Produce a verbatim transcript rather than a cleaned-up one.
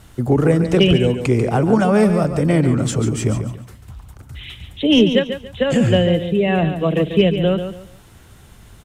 recurrente, sí, pero que alguna vez va a tener una solución. Sí, yo, yo lo decía corrigiendo,